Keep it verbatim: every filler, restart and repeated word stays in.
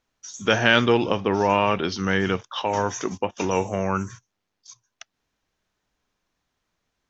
The handle of the rod is made of carved buffalo horn.